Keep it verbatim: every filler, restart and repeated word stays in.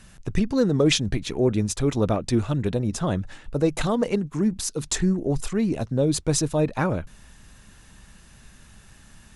The people in the motion picture audience total about two hundred any time, but they come in groups of two or three at no specified hour.